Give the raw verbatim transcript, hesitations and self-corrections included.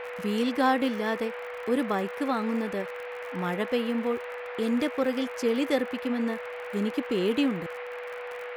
Wheel guard ഇല്ലാതെ ഒരു bike വാങ്ങുന്നത് മഴ പെയ്യുമ്പോൾ എൻറെ പുറകിൽ ചെളി തെറിപ്പിക്കുമെന്ന് എനിക്ക് പേടിയുണ്ട്.